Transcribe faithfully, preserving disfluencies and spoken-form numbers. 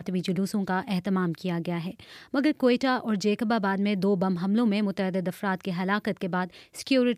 भी जुलूसों का एहतमाम किया गया है, मगर क्वेटा और जेकबाबाद में दो बम हमलों में मुतअद्दिद अफराद की हलाकत के बाद सिक्योरिटी